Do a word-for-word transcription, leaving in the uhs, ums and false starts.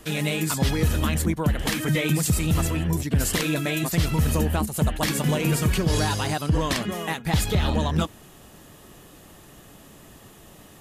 Mayonnaise. I'm a whiz, a minesweeper, I can play for days. Once you see my sweet moves, you're gonna stay amazed. My fingers moving so fast, I set the place ablaze. There's no killer rap I haven't run at Pascal while I'm not